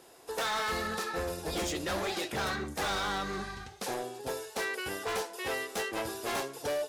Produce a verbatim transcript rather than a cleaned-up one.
from. You should know where you come from.